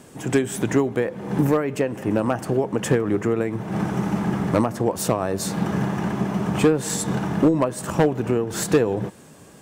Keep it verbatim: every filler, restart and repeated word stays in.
Introduce the drill bit very gently, no matter what material you're drilling, no matter what size. Just almost hold the drill still